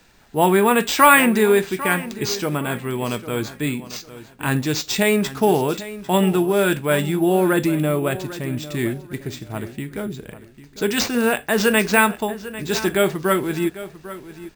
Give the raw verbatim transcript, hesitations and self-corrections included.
What we want to try and do, if we can, is strum on every one of those beats and just change chord on the word where you already know where to change to because you've had a few goes at it. So just as, a, as an example, just to go for broke with you,